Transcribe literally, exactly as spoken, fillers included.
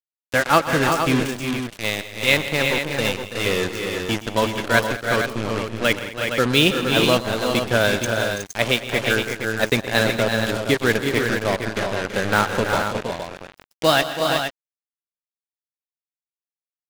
they're out to this huge, huge, and Dan Campbell's thing is he's the most aggressive coach in the league. Like, like for me, I love this because I hate kickers. I think the N F L should just get rid of kickers altogether. They're not football. But, but